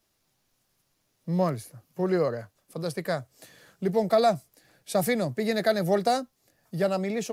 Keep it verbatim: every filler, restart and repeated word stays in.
Μάλιστα. Πολύ ωραία. Φανταστικά. Λοιπόν, καλά. Σ' αφήνω. Πήγαινε κάνε βόλτα για να μιλήσω